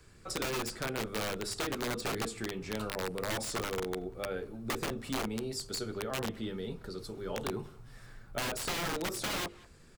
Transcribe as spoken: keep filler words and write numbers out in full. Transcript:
Today is kind of uh, the state of military history in general, but also uh, within P M E, specifically Army P M E, because that's what we all do. Uh, so let's start